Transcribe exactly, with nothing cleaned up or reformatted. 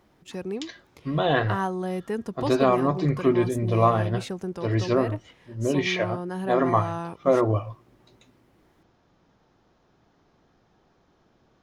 černým. Man, ale tento posledný album, ktorý vlastne vyšiel tento október, som nahrávala...